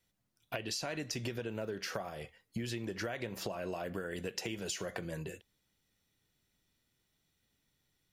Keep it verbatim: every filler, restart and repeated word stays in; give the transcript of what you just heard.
I decided to give it another try, using the Dragonfly library that Tavis recommended.